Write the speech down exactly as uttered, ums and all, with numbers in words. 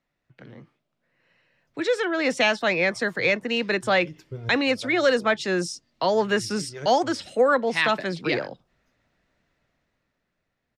happening. Which isn't really a satisfying answer for Anthony, but it's like, I mean, it's real in as much as all of this is, all this horrible Happened, stuff is real.